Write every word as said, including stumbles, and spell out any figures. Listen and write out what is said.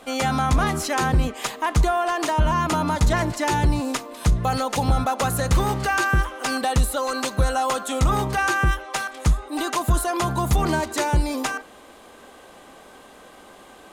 ya mama chani atola ndalama machanchani pano kumamba kwa sekuka ndaliso ndikwela wochuluka ndikufuse mukufuna chani